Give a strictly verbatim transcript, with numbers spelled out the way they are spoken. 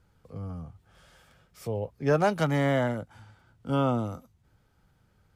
うん。そう。いや、なんかね、うん。